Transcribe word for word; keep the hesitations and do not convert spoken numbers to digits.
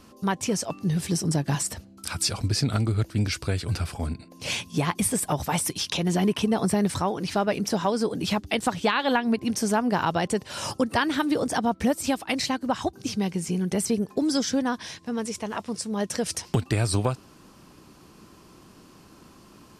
Matthias Opdenhöfel ist unser Gast. Hat sich auch ein bisschen angehört wie ein Gespräch unter Freunden. Ja, ist es auch. Weißt du, ich kenne seine Kinder und seine Frau und ich war bei ihm zu Hause und ich habe einfach jahrelang mit ihm zusammengearbeitet. Und dann haben wir uns aber plötzlich auf einen Schlag überhaupt nicht mehr gesehen. Und deswegen umso schöner, wenn man sich dann ab und zu mal trifft. Und der sowas